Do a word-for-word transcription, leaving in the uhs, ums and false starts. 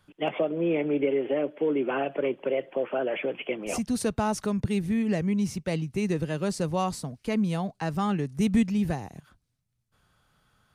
La famille a mis des réserves pour l'hiver pour être prête pour faire l'achat du camion. Si tout se passe comme prévu, la municipalité devrait recevoir son camion avant le début de l'hiver.